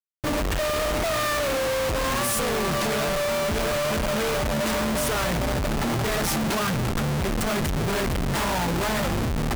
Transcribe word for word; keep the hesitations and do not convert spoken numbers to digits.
That's one, you touch the break, alright.